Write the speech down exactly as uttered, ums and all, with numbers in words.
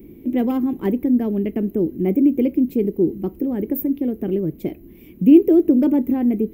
ప్రవాహం అధికంగా ఉండటంతో నదిని తిలకించేందుకు భక్తులు అధిక సంఖ్యలో తరలివచ్చారు. దీంతో తుంగభద్ర నది